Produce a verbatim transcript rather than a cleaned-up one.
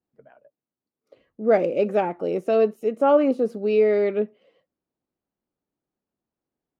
about it. Right, exactly. So it's it's all these just weird